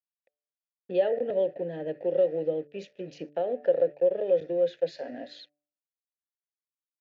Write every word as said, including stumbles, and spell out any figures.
Hi ha una balconada correguda al pis principal que recorre les dues façanes.